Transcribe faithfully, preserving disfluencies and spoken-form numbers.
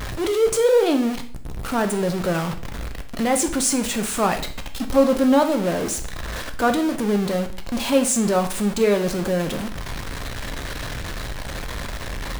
"What are you doing?" cried the little girl, and as he perceived her fright, he pulled up another rose, got in at the window, and hastened off from dear little Gerda.